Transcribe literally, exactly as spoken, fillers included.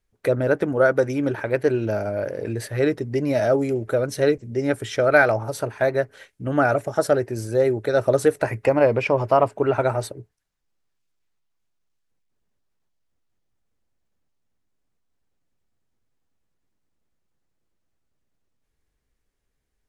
كاميرات المراقبة دي من الحاجات ال- اللي سهلت الدنيا قوي، وكمان سهلت الدنيا في الشوارع لو حصل حاجة، ان هم يعرفوا حصلت ازاي وكده. خلاص افتح الكاميرا يا باشا وهتعرف كل حاجة حصلت.